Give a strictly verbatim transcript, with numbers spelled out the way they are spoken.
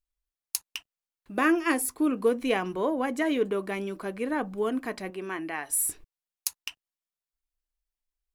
Bang' a skul godhiambo, wajayudo ga nyuka gi rabuon kata gi mandas.